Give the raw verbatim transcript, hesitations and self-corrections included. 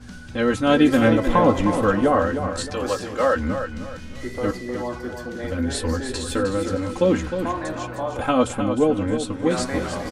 There was not even an apology for a yard, it still was a garden. Then the source to serve as an enclosure, the house from the wilderness of wasteland.